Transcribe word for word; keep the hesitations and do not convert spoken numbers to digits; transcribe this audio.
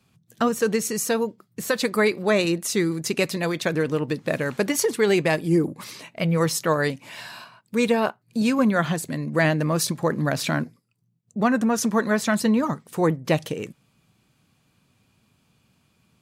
Oh, so this is so such a great way to to get to know each other a little bit better. But this is really about you and your story. Rita, you and your husband ran the most important restaurant, one of the most important restaurants in New York for decades.